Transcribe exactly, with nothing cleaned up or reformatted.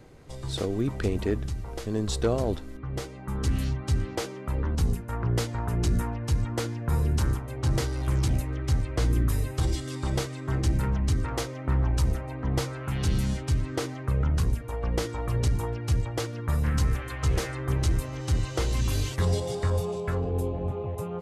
So we painted and installed.